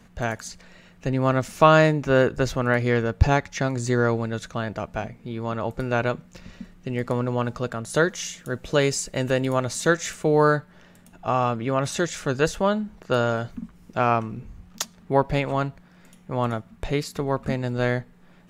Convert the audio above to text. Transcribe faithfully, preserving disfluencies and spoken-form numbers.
packs. Then you want to find the this one right here, the pack chunk zero Windows client.pack. You want to open that up. Then you're going to want to click on search, replace, and then you want to search for um, you want to search for this one, the um, Warpaint one. You want to paste the Warpaint in there,